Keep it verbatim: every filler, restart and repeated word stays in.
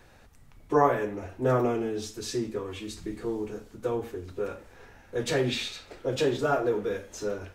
Brighton, now known as the Seagulls, used to be called the Dolphins, but they've changed. They've changed that a little bit to